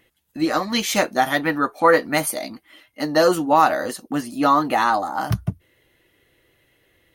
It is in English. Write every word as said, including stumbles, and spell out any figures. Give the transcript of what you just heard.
The only ship that had been reported missing in those waters was Yongala.